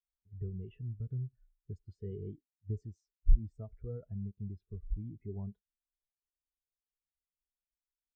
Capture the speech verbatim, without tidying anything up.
donation button just to say, hey, this is free software, I'm making this for free. If you want